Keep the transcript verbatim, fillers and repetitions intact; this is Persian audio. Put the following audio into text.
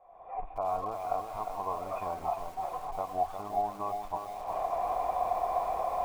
فرداش از هم خداحافظی کردیم و محسن قول داد تا